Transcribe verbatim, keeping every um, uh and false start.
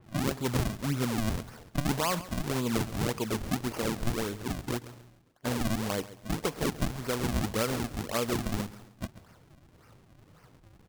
like with even the Bob's feeling of Michael the super size player history, and like, just the fact that he's ever done anything other than